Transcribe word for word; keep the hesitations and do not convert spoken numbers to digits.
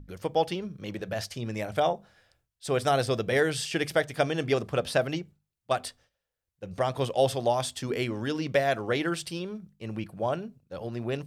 good football team, maybe the best team in the N F L. So it's not as though the Bears should expect to come in and be able to put up seventy, but the Broncos also lost to a really bad Raiders team in week one. The only win